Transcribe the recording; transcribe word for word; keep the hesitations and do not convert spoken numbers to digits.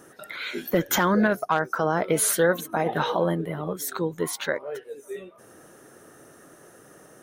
The Town of Arcola is served by the Hollandale School District.